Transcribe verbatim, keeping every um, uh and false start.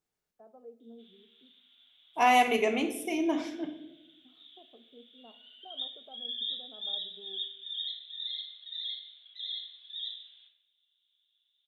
Cada lei que não existe. Ai, amiga, me ensina. Eu vou te ensinar. Não, mas tu tá vendo que tudo é na base do...